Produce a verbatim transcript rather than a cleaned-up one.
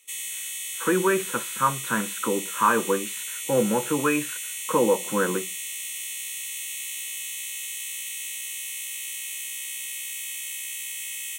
Freeways are sometimes called highways or motorways colloquially.